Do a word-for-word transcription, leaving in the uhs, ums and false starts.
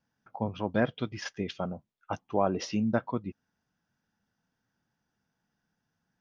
Con Roberto Di Stefano, attuale sindaco di